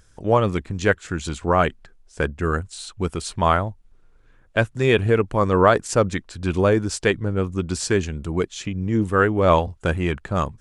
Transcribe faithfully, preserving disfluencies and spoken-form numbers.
"One of the conjectures is right," said Durrance, with a smile. Ethne had hit upon the right subject to delay the statement of the decision to which she knew very well that he had come.